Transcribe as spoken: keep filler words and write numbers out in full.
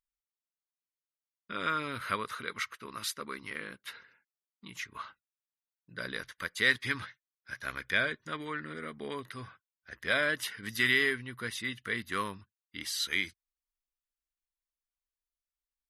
Ах, а вот хлебушка-то у нас с тобой нет. Ничего, до лета потерпим, а там опять на вольную работу, опять в деревню косить пойдем и сыт.